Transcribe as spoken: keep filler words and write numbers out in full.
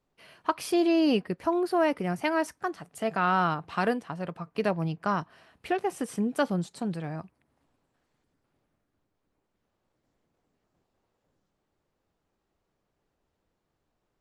확실히 그 평소에 그냥 생활 습관 자체가 바른 자세로 바뀌다 보니까 필라테스 진짜 전 추천드려요.